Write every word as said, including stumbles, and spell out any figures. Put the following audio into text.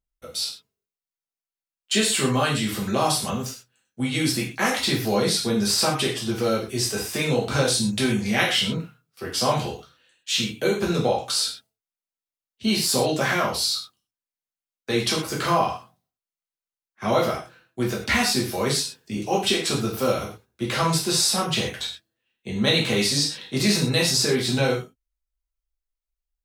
Just to remind you from last month, we use the active voice when the subject of the verb is the thing or person doing the action. For example, she opened the box. He sold the house. They took the car. However, with the passive voice, the object of the verb becomes the subject. In many cases, it isn't necessary to know